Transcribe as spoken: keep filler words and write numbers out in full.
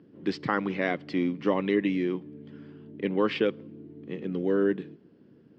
this time we have to draw near to you in worship, in the word,